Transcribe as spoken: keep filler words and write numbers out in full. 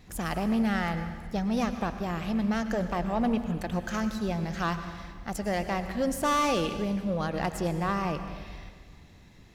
รักษาได้ไม่นานยังไม่อยากปรับยาให้มันมากเกินไปเพราะว่ามันมีผลกระทบข้างเคียงนะคะอาจจะเกิดอาการคลื่นไส้เวียนหัวหรืออาเจียนได้